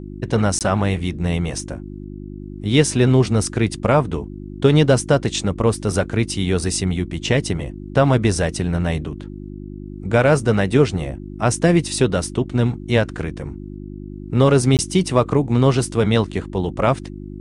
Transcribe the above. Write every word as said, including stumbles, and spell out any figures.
– это на самое видное место. Если нужно скрыть правду, то недостаточно просто закрыть ее за семью печатями, там обязательно найдут. Гораздо надежнее оставить все доступным и открытым. Но разместить вокруг множество мелких полуправд